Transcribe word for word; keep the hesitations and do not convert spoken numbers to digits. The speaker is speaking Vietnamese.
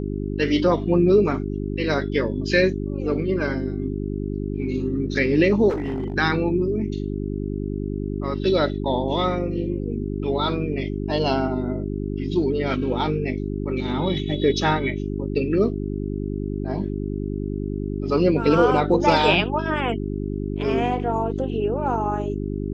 tại vì tôi học ngôn ngữ mà, nên là kiểu nó sẽ giống như là ừm, cái lễ hội đa ngôn ngữ ấy. Ờ, tức là có đồ ăn này, hay là ví dụ như là đồ ăn này, quần áo này, hay thời trang này, của từng nước đấy, nó giống như một cái lễ hội Ờ, đa quốc cũng đa gia ấy. dạng quá ha. Ừ. À rồi tôi hiểu rồi.